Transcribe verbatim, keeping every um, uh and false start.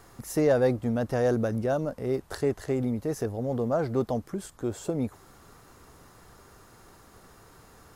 L'accès avec du matériel bas de gamme est très très limité, c'est vraiment dommage, d'autant plus que ce micro